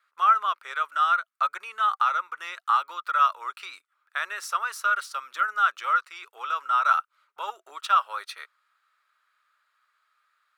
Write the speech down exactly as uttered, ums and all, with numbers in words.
માળમાં ફેરવનાર અગ્નિના આરંભને આગોતરા ઓળખી એને સમયસર સમજણના જળથી ઓલવનારા બહુ ઓછા હોય છે.